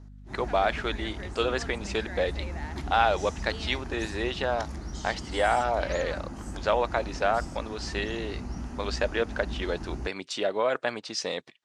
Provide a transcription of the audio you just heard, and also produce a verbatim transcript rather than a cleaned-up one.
que eu baixo, ele, toda vez que eu inicio ele pede, ah, o aplicativo deseja rastrear, é, usar ou localizar quando você, quando você abrir o aplicativo, aí tu permitir agora, permitir sempre.